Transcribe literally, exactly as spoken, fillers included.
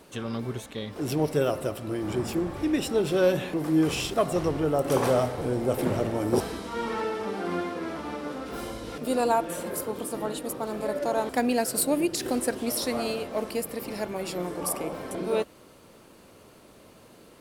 zielonogórskiej. Złote lata w moim życiu i myślę, że również bardzo dobre lata dla, dla Filharmonii. Wiele lat współpracowaliśmy z panem dyrektorem. Kamila Sosłowicz, koncertmistrzyni Orkiestry Filharmonii Zielonogórskiej. Były